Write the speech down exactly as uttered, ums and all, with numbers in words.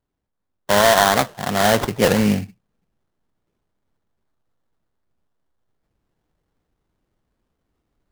اه اعرفها، انا اسف يا بني.